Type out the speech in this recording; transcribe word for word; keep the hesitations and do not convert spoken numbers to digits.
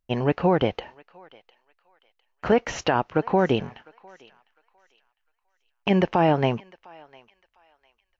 being recorded. Click Stop Recording. In the file name